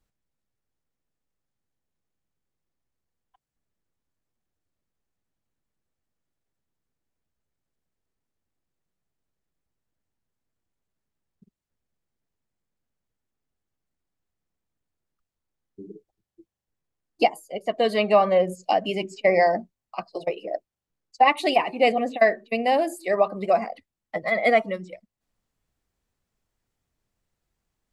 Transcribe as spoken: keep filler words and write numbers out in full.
Yes, except those didn't go on those uh, these exterior voxels right here. So actually, yeah, if you guys want to start doing those, you're welcome to go ahead, and and, and I can do them too.